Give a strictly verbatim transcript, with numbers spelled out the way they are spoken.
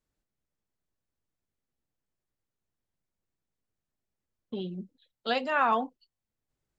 Sim. Legal.